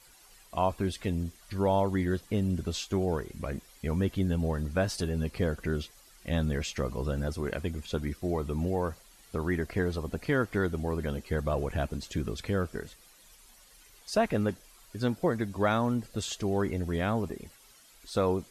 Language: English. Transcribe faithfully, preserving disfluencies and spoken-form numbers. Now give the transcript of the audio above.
authors can draw readers into the story by, you know, making them more invested in the characters and their struggles. And as we, I think we've said before, the more the reader cares about the character, the more they're going to care about what happens to those characters. Second, the, it's important to ground the story in reality. So